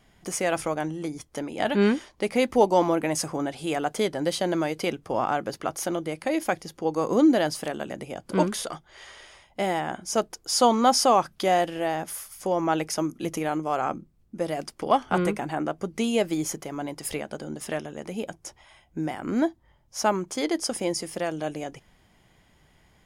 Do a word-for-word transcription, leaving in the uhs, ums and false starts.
adressera frågan lite mer. Mm. Det kan ju pågå om organisationer hela tiden. Det känner man ju till på arbetsplatsen och det kan ju faktiskt pågå under ens föräldraledighet mm. också. Eh, så att sådana saker eh, får man liksom lite grann vara beredd på att mm. det kan hända. På det viset är man inte fredad under föräldraledighet. Men samtidigt så finns ju föräldraledighet